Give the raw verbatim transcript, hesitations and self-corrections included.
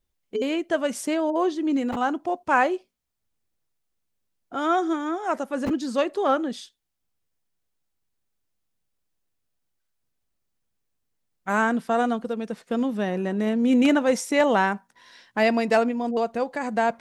Eita, vai ser hoje, menina, lá no Popeye. Aham, ela tá fazendo dezoito anos. Ah, não fala não, que eu também tô ficando velha, né? Menina, vai ser lá. Aí a mãe dela me mandou até o cardápio